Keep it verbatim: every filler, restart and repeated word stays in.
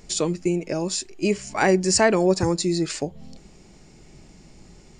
something else if I decide on what I want to use it for.